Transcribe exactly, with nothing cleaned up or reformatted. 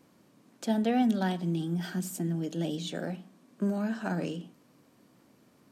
Thunder and lightning hasten with leisure, more hurry.